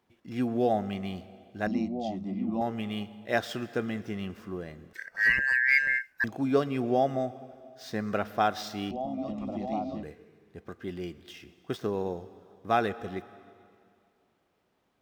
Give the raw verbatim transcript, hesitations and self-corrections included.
gli uomini, la legge degli uomini è assolutamente ininfluente, in cui ogni uomo sembra farsi le proprie regole, le proprie leggi. Questo vale per le